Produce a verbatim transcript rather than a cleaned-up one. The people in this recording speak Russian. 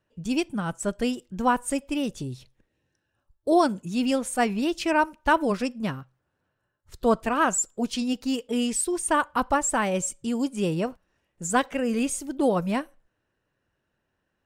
девятнадцатый двадцать три. Он явился вечером того же дня. В тот раз ученики Иисуса, опасаясь иудеев, закрылись в доме,